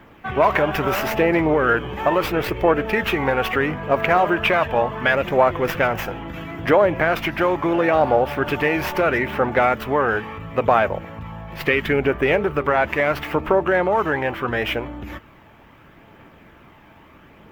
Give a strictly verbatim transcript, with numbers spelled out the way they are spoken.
Welcome to the Sustaining Word, a listener-supported teaching ministry of Calvary Chapel, Manitowoc, Wisconsin. Join Pastor Joe Guglielmo for today's study from God's Word, the Bible. Stay tuned at the end of the broadcast for program ordering information.